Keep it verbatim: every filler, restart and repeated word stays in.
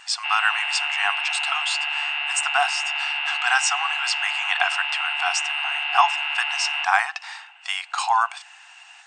Some butter, maybe some jam, but just toast. It's the best. But as someone who is making an effort to invest in my health and fitness and diet, the carb